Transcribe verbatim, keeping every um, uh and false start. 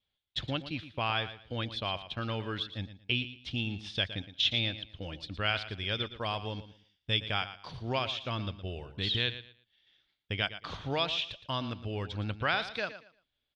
twenty-five points off turnovers and eighteen second chance points. Nebraska, the other problem, they got crushed on the boards. They did. They got crushed on the boards. When Nebraska